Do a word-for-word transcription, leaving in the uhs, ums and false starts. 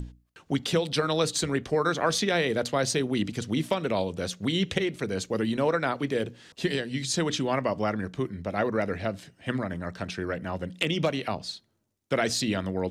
We killed journalists and reporters. Our C I A, that's why I say we, because we funded all of this. We paid for this, whether you know it or not, we did. You, you say what you want about Vladimir Putin, but I would rather have him running our country right now than anybody else that I see on the world